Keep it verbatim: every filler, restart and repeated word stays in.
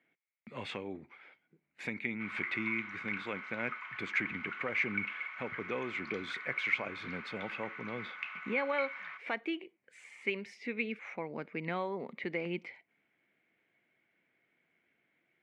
Also, thinking, fatigue, things like that. Does treating depression help with those, or does exercise in itself help with those? Yeah, well, fatigue seems to be, for what we know to date,